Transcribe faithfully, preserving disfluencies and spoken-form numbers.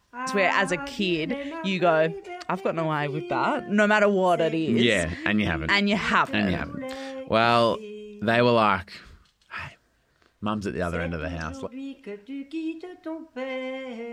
Where as a kid you go, I've got no way with that, no matter what it is. Yeah, and you haven't. And you haven't. And you haven't. Well, they were like, hey, Mum's at the other end of the house.